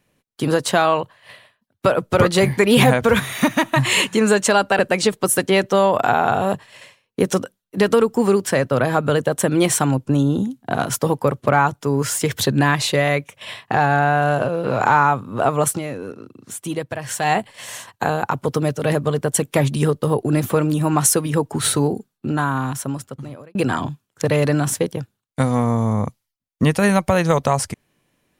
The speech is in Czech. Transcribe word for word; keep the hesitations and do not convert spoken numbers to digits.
tím začal pro, projekt, který je pro, tím začala ta, takže v podstatě je to, uh, je to, jde to ruku v ruce, je to rehabilitace mě samotný, uh, z toho korporátu, z těch přednášek uh, a, a vlastně z té deprese uh, a potom je to rehabilitace každého toho uniformního masového kusu na samostatný originál, který je jeden na světě. Uh, mě tady napadají dvě otázky.